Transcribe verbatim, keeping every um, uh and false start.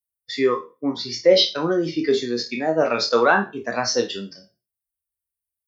consisteix en una edificació destinada a restaurant i terrassa adjunta.